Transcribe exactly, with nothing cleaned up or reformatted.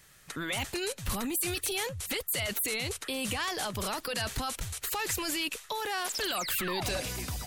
Rappen, Promis imitieren, Witze erzählen, egal ob Rock oder Pop, Volksmusik oder Blockflöte.